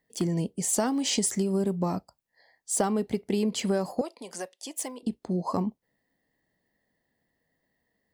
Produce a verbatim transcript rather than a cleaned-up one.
и самый счастливый рыбак, самый предприимчивый охотник за птицами и пухом.